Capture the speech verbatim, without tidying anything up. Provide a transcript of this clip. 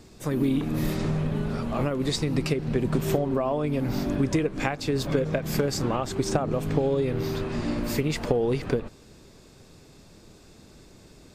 We, I don't know, we just needed to keep a bit of good form rolling, and we did at patches, but at first and last we started off poorly and finished poorly. But